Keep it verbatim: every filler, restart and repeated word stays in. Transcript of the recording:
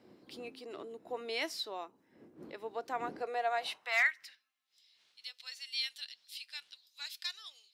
um pouquinho aqui no, no começo, ó. Eu vou botar uma câmera mais perto. E depois ele entra, fica, vai ficar na um.